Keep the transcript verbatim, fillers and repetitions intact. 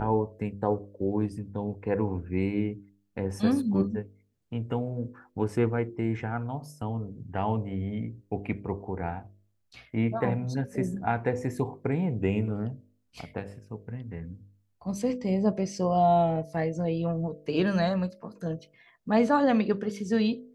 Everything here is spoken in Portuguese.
tal, tem tal coisa, então eu quero ver essas Uhum. coisas. Então você vai ter já a noção de onde ir, o que procurar, e Não, com termina se, certeza. até se surpreendendo, né? Até se surpreendendo. Com certeza a pessoa faz aí um roteiro, né? É muito importante. Mas olha, amiga, eu preciso ir.